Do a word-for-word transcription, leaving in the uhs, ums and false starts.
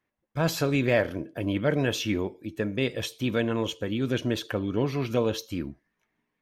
Passa l'hivern en hibernació i també estiven en els períodes més calorosos de l'estiu.